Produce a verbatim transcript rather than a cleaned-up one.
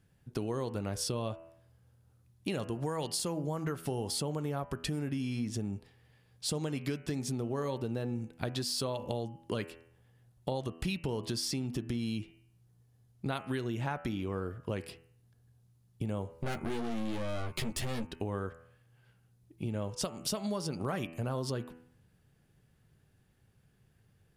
the world and I saw, you know, the world so wonderful, so many opportunities and so many good things in the world. And then I just saw all, like, all the people just seemed to be not really happy or, like, you know, not really uh, content or, you know, something, something wasn't right. And I was like,